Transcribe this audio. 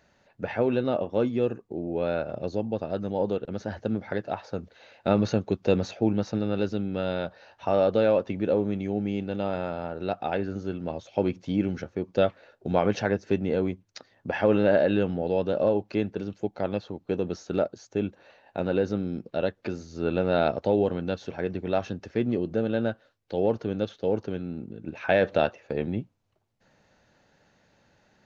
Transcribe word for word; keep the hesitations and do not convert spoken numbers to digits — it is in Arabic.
باحاول إن أنا أغيّر وأضبّط على قد ما أقدر، مثلًا أهتم بحاجات أحسن. أنا مثلًا كنت مسحول مثلًا إن أنا لازم آه، هاضيّع وقت كبير أوي من يومي إن أنا لأ، عايز أنزل مع صحابي كتير ومش عارف إيه وبتاع، وما أعملش حاجة تفيدني أوي. باحاول إن أنا أقلل الموضوع ده. آه أوكي، أنت لازم تفُك عن نَفْسك وكده، بس لأ still أنا لازم أركّز إن أنا أطوّر من نَفْسي والحاجات دي كلّها عشان تفيدني قدّام، اللي أنا طوّرت من نَفْسي وطوّرت من الحياة بتاعتي، فاهمني؟